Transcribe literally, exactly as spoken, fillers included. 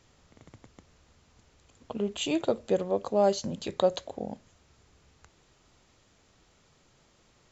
включи как первоклассники катку